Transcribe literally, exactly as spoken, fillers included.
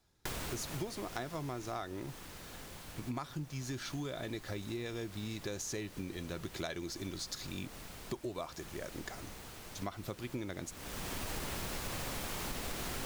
Das muss man einfach mal sagen. Machen diese Schuhe eine Karriere, wie das selten in der Bekleidungsindustrie beobachtet werden kann. Das machen Fabriken in der ganzen